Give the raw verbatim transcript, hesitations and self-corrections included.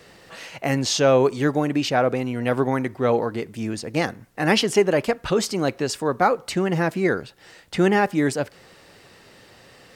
And so you're going to be shadow banned and you're never going to grow or get views again. And I should say that I kept posting like this for about two and a half years. Two and a half years of